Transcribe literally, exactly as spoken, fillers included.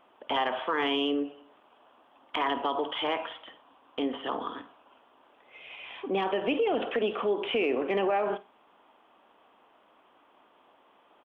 add a frame, add a bubble text, and so on. Now the video is pretty cool too. We're going to go over